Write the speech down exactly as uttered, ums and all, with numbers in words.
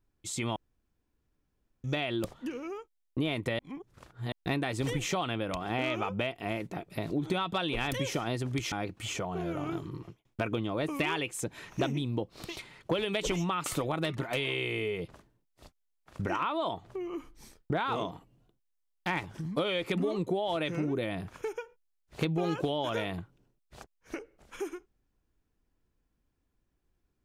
Bello. Niente. Eh dai, sei un piscione però. Eh vabbè. Eh, eh, ultima pallina, eh piscione. Eh, sei un piscione, eh, piscione però. Vergognoso. Questo è Alex da bimbo. Quello invece è un mastro. Guarda il bra eh. Bravo. Bravo. Eh, eh, che buon cuore pure. Che buon cuore.